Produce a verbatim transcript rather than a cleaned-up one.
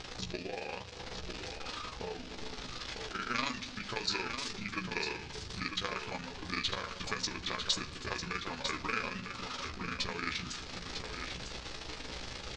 Hezbollah, Hezbollah. Uh, and because of even the, the attack on the attack, defensive attacks that it has to make on Iran in retaliation.